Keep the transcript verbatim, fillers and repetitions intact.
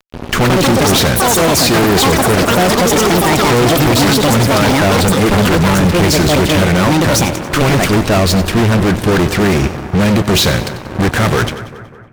twenty-two percent. Serious or critical. Closed cases twenty-five thousand eight hundred nine cases which had an outcome twenty-three thousand three hundred forty-three, ninety percent. Recovered